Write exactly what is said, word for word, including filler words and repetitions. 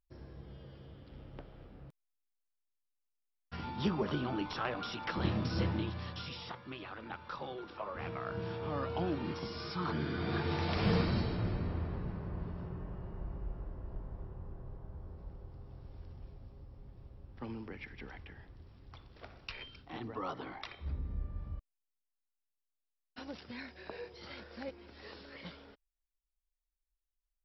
You were the only child she claimed, Sydney. She shut me out in the cold forever. Her own son. Roman Bridger, director. And brother. I was there. Just hang tight.